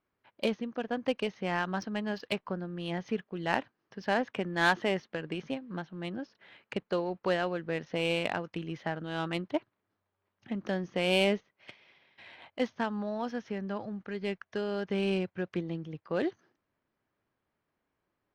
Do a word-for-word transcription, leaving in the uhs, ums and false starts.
Es importante que sea más o menos economía circular. Tú sabes que nada se desperdicie, más o menos, que todo pueda volverse a utilizar nuevamente. Entonces, estamos haciendo un proyecto de propilenglicol.